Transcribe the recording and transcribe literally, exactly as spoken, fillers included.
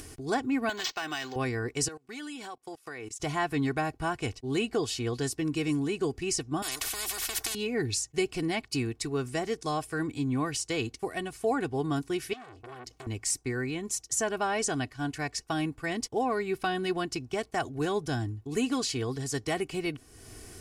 "Let me run this by my lawyer" is a really helpful phrase to have in your back pocket. Legal Shield has been giving legal peace of mind for over fifty years. They connect you to a vetted law firm in your state for an affordable monthly fee. Want an experienced set of eyes on a contract's fine print, or you finally want to get that will done? Legal Shield has a dedicated